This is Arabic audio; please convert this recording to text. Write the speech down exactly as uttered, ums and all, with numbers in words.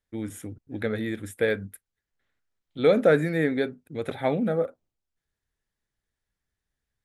فلوس وجماهير واستاد. لو انتوا عايزين ايه بجد، ما ترحمونا بقى.